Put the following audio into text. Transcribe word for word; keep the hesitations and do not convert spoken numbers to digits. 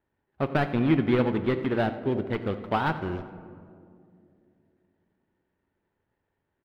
Affecting you to be able to get you to that school to take those classes